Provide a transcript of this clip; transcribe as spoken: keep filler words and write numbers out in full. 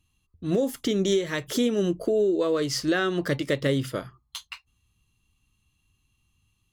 Mufti ndiye hakimu mkuu wa Waislamu katika taifa.